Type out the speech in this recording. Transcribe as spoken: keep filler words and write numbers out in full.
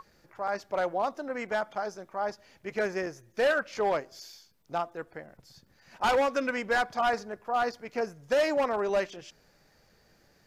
Christ, but I want them to be baptized in Christ because it is their choice, not their parents. I want them to be baptized into Christ because they want a relationship.